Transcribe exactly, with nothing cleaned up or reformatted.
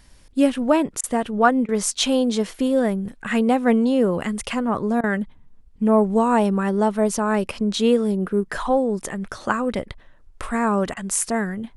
Yet whence that wondrous change of feeling I never knew and cannot learn, nor why my lover's eye congealing grew cold and clouded, proud and stern.